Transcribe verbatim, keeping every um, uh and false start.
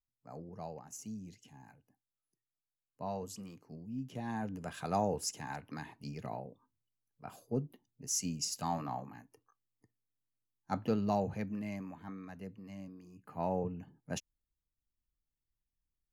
و او را اسیر کرد. باز نیکویی کرد و خلاص کرد مهدی را و خود به سیستان آمد. عبدالله ابن محمد ابن میکال و